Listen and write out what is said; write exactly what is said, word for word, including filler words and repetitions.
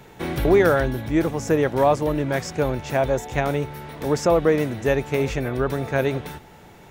We are in the beautiful city of Roswell, New Mexico in Chavez County, and we're celebrating the dedication and ribbon cutting